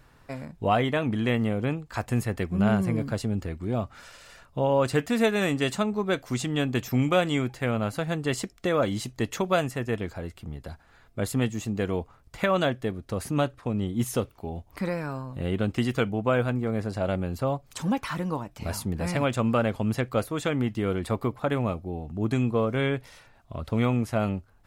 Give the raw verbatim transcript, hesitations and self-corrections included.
네. Y랑 밀레니얼은 같은 세대구나 음. 생각하시면 되고요. 어, Z세대는 이제 천구백구십 년대 중반 이후 태어나서 현재 십 대와 이십 대 초반 세대를 가리킵니다. 말씀해 주신 대로 태어날 때부터 스마트폰이 있었고 그래요. 예, 이런 디지털 모바일 환경에서 자라면서 정말 다른 것 같아요. 맞습니다. 네. 생활 전반에 검색과 소셜미디어를 적극 활용하고 모든 거를 어, 동영상